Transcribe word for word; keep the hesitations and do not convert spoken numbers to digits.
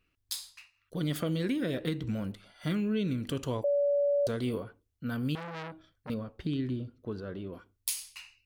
Kwenye familia ya Edmond, Henry ni mtoto wa kuzaliwa na Mia ni wa pili kuzaliwa.